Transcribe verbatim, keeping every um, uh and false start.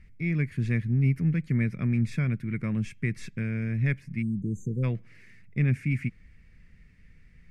Eerlijk gezegd niet, omdat je met Amin Sarr natuurlijk al een spits uh, hebt die dus zowel in een vier vier